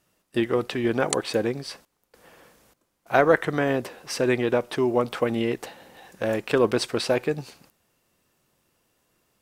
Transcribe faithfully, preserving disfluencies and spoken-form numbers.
you go to your network settings. I recommend setting it up to one twenty-eight uh, kilobits per second.